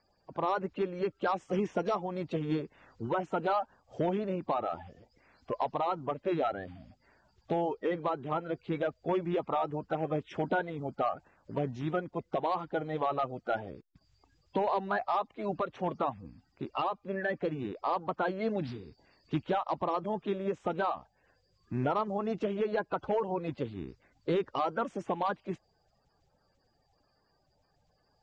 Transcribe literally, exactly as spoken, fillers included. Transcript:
अपराध के लिए क्या सही सजा होनी चाहिए वह सजा हो ही नहीं पा रहा है, तो अपराध बढ़ते जा रहे हैं। तो एक बात ध्यान रखिएगा, कोई भी अपराध होता है वह छोटा नहीं होता, वह जीवन को तबाह करने वाला होता है। तो अब मैं आपके ऊपर छोड़ता हूं कि आप निर्णय करिए, आप बताइए मुझे कि क्या अपराधों के लिए सजा नरम होनी चाहिए या कठोर होनी चाहिए। एक आदर्श समाज की